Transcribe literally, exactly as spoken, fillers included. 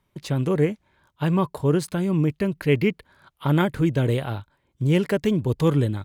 ᱪᱟᱸᱫᱚ ᱨᱮ ᱟᱭᱢᱟ ᱠᱷᱚᱨᱚᱪ ᱛᱟᱭᱚᱢ ᱢᱤᱫᱴᱟᱝ ᱠᱨᱮᱰᱤᱴ ᱟᱱᱟᱴ ᱦᱩᱭ ᱫᱟᱲᱮᱭᱟᱜᱼᱟ ᱧᱮᱞ ᱠᱟᱛᱮᱧ ᱵᱚᱛᱚᱨ ᱞᱮᱱᱟ ᱾